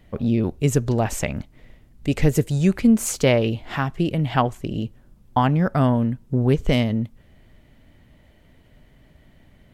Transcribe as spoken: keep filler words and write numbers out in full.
you is a blessing. Because if you can stay happy and healthy on your own within,